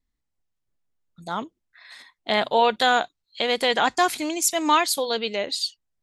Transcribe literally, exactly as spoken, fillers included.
adam. E, orada evet evet, hatta filmin ismi Mars olabilir.